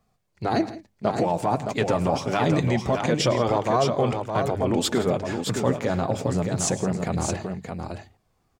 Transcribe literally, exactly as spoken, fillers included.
Nein? Na, worauf wartet ihr dann noch? Rein in den Podcatcher eurer Wahl und einfach mal losgehört. Und folgt gerne auf unserem Instagram-Kanal.